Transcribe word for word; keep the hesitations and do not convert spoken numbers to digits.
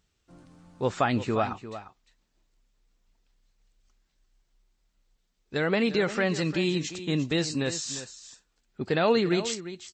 will find you out. There are many dear friends engaged in business who can only reach